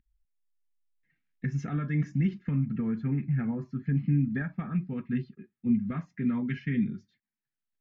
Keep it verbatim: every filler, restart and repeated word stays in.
Es ist allerdings nicht von Bedeutung, herauszufinden, wer verantwortlich und was genau geschehen ist.